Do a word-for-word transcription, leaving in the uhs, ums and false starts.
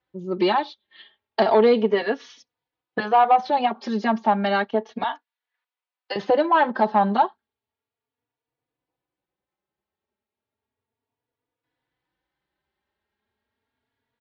Hızlı bir yer. Eee, oraya gideriz. Rezervasyon yaptıracağım, sen merak etme. Eee, senin var mı kafanda?